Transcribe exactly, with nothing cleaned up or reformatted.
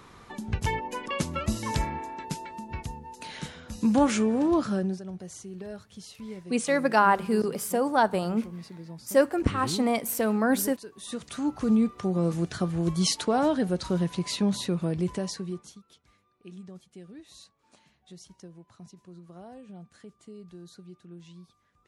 Bonjour, nous allons passer l'heure qui suit avec. We serve a God who is so loving, so compassionate, so merciful. Surtout connu pour vos travaux d'histoire et votre réflexion sur l'État soviétique et l'identité russe. Je cite vos principaux ouvrages, un traité de soviétologie